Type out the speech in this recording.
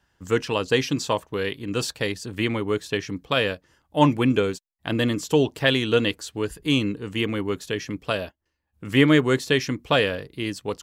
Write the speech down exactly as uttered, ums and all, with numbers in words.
virtualization software, in this case, a VMware Workstation Player, on Windows, and then install Kali Linux within a VMware Workstation Player. VMware Workstation Player is what's